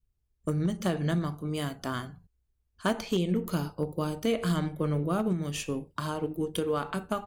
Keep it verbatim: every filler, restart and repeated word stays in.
omu mita abiri n'amakumi ataano. Hatihinduka okwate aha mukono gwa bumosho aha ruguuto rwa Upper